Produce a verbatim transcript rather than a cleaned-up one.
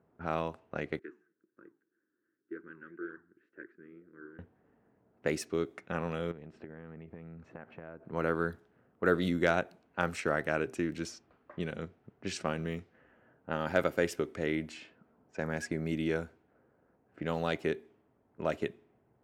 how like I could like you have my number, just text me or Facebook, I don't know, Instagram, anything, Snapchat, whatever, whatever you got. I'm sure I got it too. Just you know, just find me. Uh, I have a Facebook page, Sam Askew Media. If you don't like it, like it